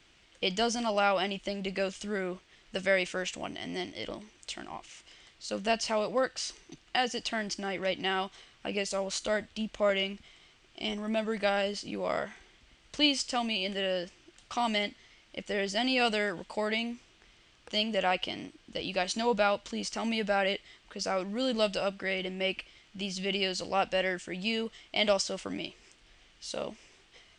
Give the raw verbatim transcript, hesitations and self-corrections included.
it doesn't allow anything to go through the very first one, and then it'll turn off. So that's how it works. As it turns night right now, I guess I will start departing. And remember, guys, you are, please tell me in the comment if there is any other recording thing that I can, that you guys know about. Please tell me about it, because I would really love to upgrade and make these videos a lot better for you and also for me. So